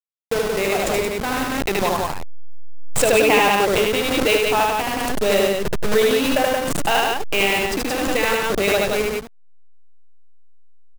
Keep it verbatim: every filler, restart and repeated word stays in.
Daylight Savings Time and why. So we have for Anything Today podcast with three thumbs up and two thumbs down for Daylight Savings